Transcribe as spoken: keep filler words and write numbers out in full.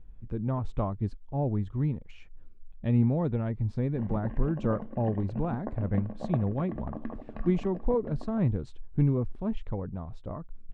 the nostoc is always greenish, any more than I can say that blackbirds are always black, having seen a white one. We shall quote a scientist who knew a flesh-colored nostoc